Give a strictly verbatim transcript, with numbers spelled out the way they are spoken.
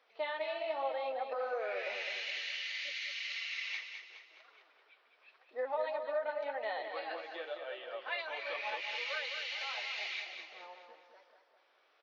County holding a bird. You're holding a bird on the internet. You want to get a, a, a